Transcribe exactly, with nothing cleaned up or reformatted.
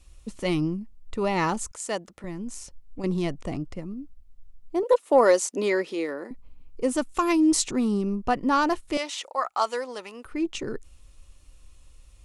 thing to ask," said the prince, when he had thanked him. "In the forest near here is a fine stream, but not a fish or other living creature.